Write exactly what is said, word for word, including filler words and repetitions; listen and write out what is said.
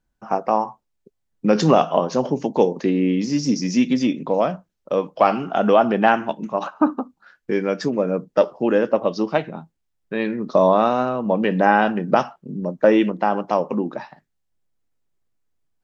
khá to. Nói chung là ở trong khu phố cổ thì gì gì gì gì cái gì cũng có ấy. Ờ, quán à, đồ ăn Việt Nam họ cũng có. Thì nói chung là tập khu đấy là tập hợp du khách mà, nên có món miền Nam, miền Bắc, món Tây, món ta, món Tàu có đủ cả.